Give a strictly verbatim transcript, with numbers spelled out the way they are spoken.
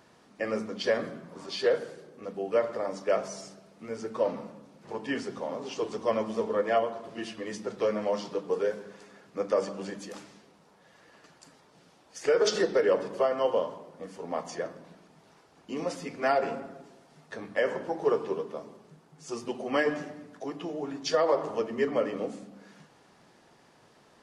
е назначен за шеф на Булгартрансгаз незаконно, против закона, защото закона го забранява, като бивш министър той не може да бъде на тази позиция. В следващия период, и това е нова информация, има сигнали към Европрокуратурата с документи, които уличават Владимир Малинов